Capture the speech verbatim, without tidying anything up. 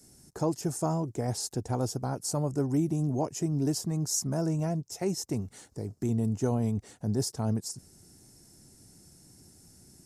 culture file guests to tell us about some of the reading, watching, listening, smelling and tasting they've been enjoying. And this time it's